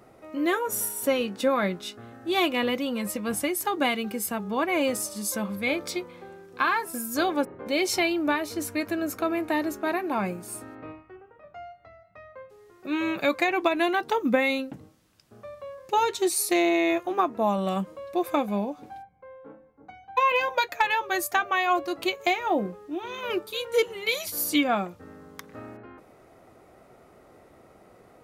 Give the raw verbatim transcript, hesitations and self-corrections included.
Não sei, George. E aí, galerinha, se vocês souberem que sabor é esse de sorvete, azul, deixa aí embaixo escrito nos comentários para nós. Hum, eu quero banana também. Pode ser uma bola, por favor. Caramba, caramba, está maior do que eu. Hum, que delícia!